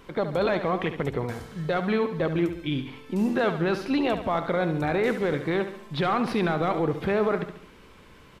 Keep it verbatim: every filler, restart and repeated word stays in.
Bell ஐகானை click பண்ணிக்கோங்க. W W இ இந்த ரெஸ்லிங்கை பார்க்குற நிறைய பேருக்கு ஜான் சீனா தான் ஒரு ஃபேவரட்